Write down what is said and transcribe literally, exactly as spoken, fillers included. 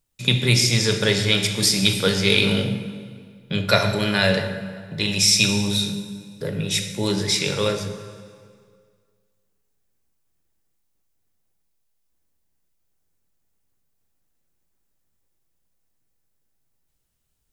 que precisa para a gente conseguir fazer aí um, um carbonara delicioso da minha esposa cheirosa?